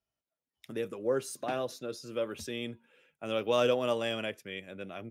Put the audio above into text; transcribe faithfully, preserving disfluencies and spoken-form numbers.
They have the worst spinal stenosis I've ever seen. And they're like, well, I don't want a laminectomy. And then I'm